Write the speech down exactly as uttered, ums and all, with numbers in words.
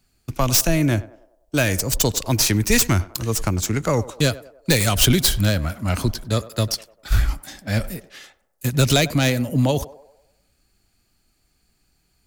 de Palestijnen leidt. Of tot antisemitisme. Dat kan natuurlijk ook. Ja, nee, absoluut. Nee, maar, maar goed, dat, dat, dat lijkt mij een onmogelijk.